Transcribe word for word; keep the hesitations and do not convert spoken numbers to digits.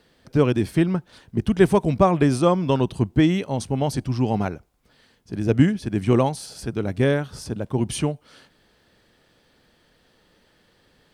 et des films, mais toutes les fois qu'on parle des hommes dans notre pays, en ce moment, c'est toujours en mal. C'est des abus, c'est des violences, c'est de la guerre, c'est de la corruption.